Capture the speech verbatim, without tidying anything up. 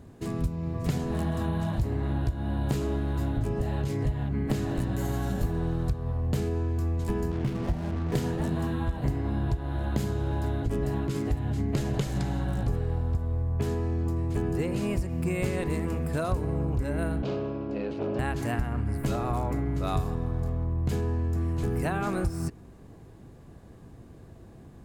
Days are getting colder as nighttime is falling apart. Conversation